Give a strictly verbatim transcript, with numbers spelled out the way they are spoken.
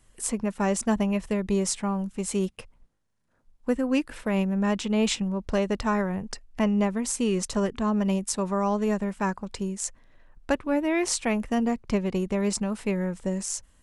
It signifies nothing if there be a strong physique. With a weak frame, imagination will play the tyrant, and never cease till it dominates over all the other faculties. But where there is strength and activity, there is no fear of this.